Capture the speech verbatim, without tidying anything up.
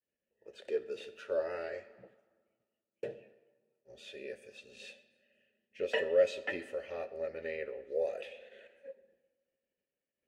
Let's give this a try. We'll see if this is just a recipe for hot lemonade or what.